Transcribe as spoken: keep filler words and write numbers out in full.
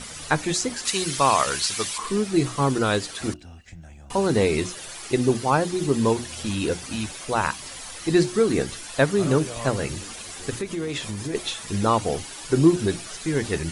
After sixteen bars of a crudely harmonized tune, Polonaise in the widely remote key of E flat. It is brilliant, every note telling, the figuration rich and novel, the movement spirited and